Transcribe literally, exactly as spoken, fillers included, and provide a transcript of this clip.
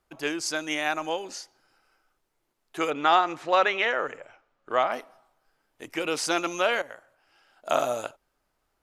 to send the animals to a non-flooding area, right? It could have sent them there. Uh,